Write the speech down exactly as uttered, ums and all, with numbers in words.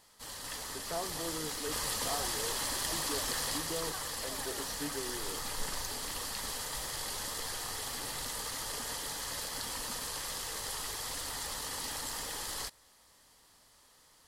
The town borders Lake Ontario, City of Oswego, and the Oswego River.